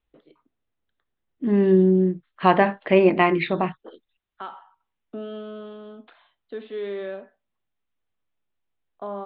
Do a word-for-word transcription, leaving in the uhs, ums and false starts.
嗯，好的，可以，来你说吧。好，嗯，就是